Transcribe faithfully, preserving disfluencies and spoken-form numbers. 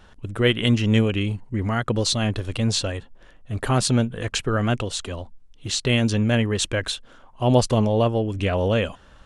With great ingenuity, remarkable scientific insight, and consummate experimental skill, he stands in many respects almost on a level with Galileo.